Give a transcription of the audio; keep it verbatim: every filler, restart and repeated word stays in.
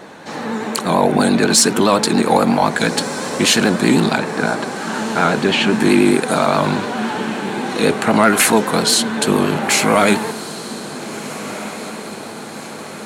or when there is a glut in the oil market. It shouldn't be like that. Uh, there should be um, a primary focus to try